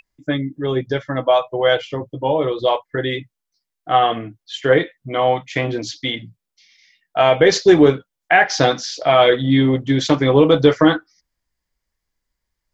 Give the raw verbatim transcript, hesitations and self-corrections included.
anything really different about the way I stroked the bow. It was all pretty um, straight, no change in speed. Uh, basically with accents, uh, you do something a little bit different.